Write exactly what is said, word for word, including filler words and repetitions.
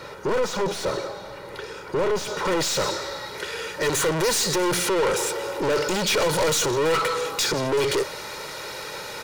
Let us hope so. Let us pray so. And from this day forth, let each of us work to make it